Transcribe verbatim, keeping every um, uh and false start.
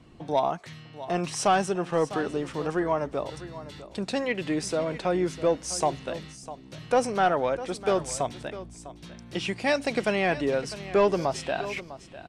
block and size it appropriately for whatever you want to build. Continue to do so until you've built something. Doesn't matter what, just build something. If you can't think of any ideas, build a mustache.